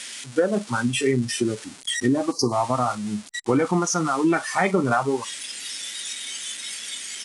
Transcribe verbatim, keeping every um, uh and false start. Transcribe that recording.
خد بالك ما عنديش اي مشكله فيه. اللعبه بتبقى عباره عن ايه؟ وليكن مثلا اقول لك حاجه ونلعبها